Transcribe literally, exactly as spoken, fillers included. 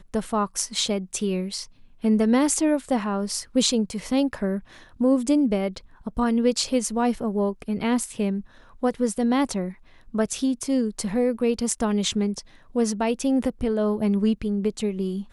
The fox shed tears, and the master of the house, wishing to thank her, moved in bed, upon which his wife awoke and asked him what was the matter, but he too, to her great astonishment, was biting the pillow and weeping bitterly.